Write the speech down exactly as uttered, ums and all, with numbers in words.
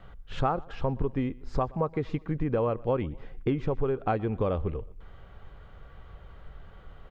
SAARC সম্প্রতি সাফমাকে স্বীকৃতি দেওয়ার পরই এই সফরের আয়োজন করা হলো।